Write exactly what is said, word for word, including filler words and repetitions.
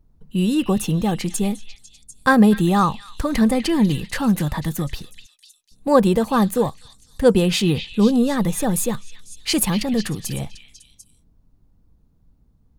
与异国情调之间，阿梅迪奥通常在这里创作他的作品。莫迪的画作，特别是卢尼亚的肖像，是墙上的主角。